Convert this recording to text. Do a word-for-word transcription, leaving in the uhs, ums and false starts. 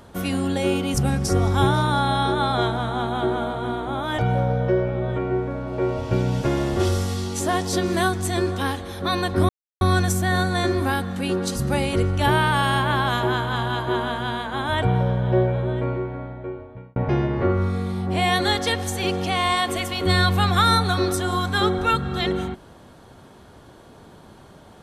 Few ladies work so hard. Such a melting pot on the corner selling rock. Preachers pray to God. And the gypsy cab takes me down from Harlem to the Brooklyn.